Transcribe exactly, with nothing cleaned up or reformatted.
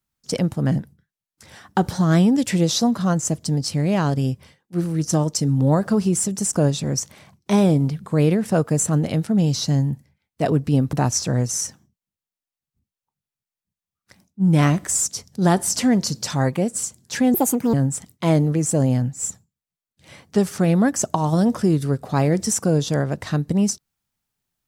to implement. Applying the traditional concept of materiality will result in more cohesive disclosures and greater focus on the information that would be investors. Next, let's turn to targets, transition plans, and resilience. The frameworks all include required disclosure of a company's